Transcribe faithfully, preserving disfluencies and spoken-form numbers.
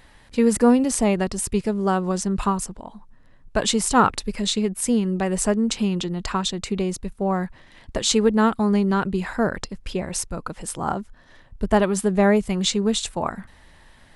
She was going to say that to speak of love was impossible, but she stopped because she had seen by the sudden change in Natasha two days before that she would not only not be hurt if Pierre spoke of his love, but that it was the very thing she wished for.